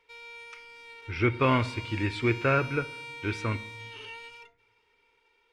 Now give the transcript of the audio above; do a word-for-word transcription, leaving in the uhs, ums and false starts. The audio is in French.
Je pense qu'il est souhaitable de s'en